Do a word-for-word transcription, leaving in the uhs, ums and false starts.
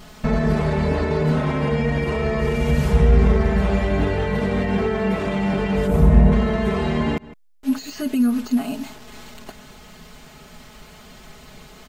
Thanks for sleeping over tonight.